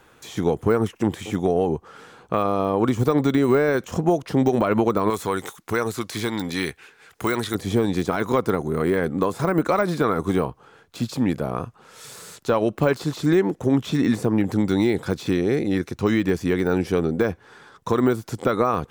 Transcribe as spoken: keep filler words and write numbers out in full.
드시고 보양식 좀 드시고 아, 우리 조상들이 왜 초복, 중복, 말복을 나눠서 이렇게 보양식을 드셨는지 보양식을 드셨는지 알 것 같더라고요. 예, 너 사람이 깔아지잖아요, 그죠? 지칩니다. 자, 오팔칠칠 님, 공칠일삼 님 등등이 같이 이렇게 더위에 대해서 이야기 나누셨는데 걸으면서 듣다가